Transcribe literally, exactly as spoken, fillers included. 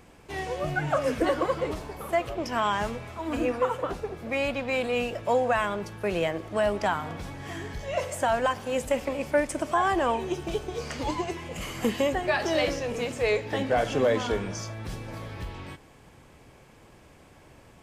Second time, oh he was God. really, really all-round brilliant. Well done. So Lucky is definitely through to the final. Congratulations, you two. Congratulations.